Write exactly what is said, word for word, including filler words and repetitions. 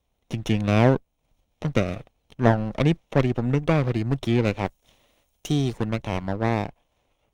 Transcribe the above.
จริงๆแล้วตั้งแต่ลองอันนี้พอดีผมนึกได้พอดีเมื่อกี้เลยครับที่คุณแม็กถามมาว่า